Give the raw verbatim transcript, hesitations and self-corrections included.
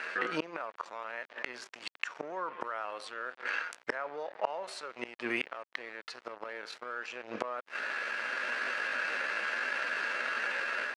The email client is the Tor browser that will also need to be updated to the latest version, but